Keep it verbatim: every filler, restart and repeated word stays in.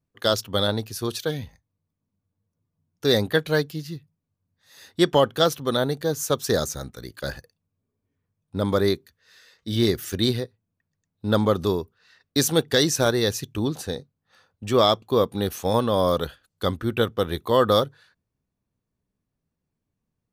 Podcast بنانے کی سوچ رہے ہیں تو اینکر ٹرائی کیجیے۔ یہ پوڈ کاسٹ بنانے کا سب سے آسان طریقہ ہے۔ نمبر ایک، یہ فری ہے۔ نمبر دو، اس میں کئی سارے ایسے ٹولز ہیں جو آپ کو اپنے فون اور کمپیوٹر پر ریکارڈ اور